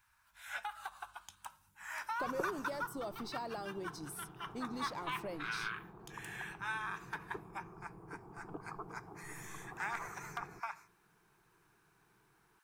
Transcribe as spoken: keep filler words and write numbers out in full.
Cameroon get two official languages, English and French.